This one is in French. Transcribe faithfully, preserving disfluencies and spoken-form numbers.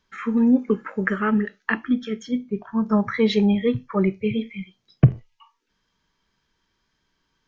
Fournit au programme applicatif des points d'entrée génériques pour les périphériques.